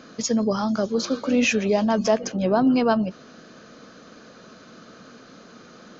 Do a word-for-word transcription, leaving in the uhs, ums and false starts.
ndetse n'ubuhanga buzwi kuri Juliana byatumye bamwe bamwita